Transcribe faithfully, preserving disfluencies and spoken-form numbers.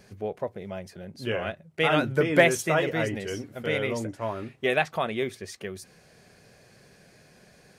bought property maintenance, yeah. right? Being like the being best in the business and being a long time. Yeah, that's kind of useless skills.